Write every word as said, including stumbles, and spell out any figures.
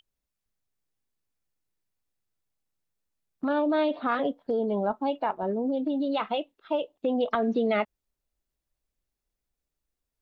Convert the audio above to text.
ไม่ไม่ค้างอีกคืนหนึ่งแล้วค่อยกลับวันรุ่งขึ้นที่ที่อยากให้ให้จริงๆเอาจริงๆนะ